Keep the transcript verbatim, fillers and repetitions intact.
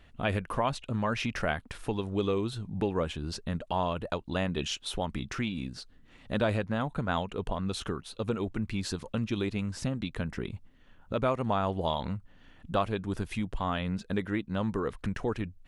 I had crossed a marshy tract full of willows, bulrushes, and odd, outlandish, swampy trees, and I had now come out upon the skirts of an open piece of undulating, sandy country, about a mile long, dotted with a few pines and a great number of contorted,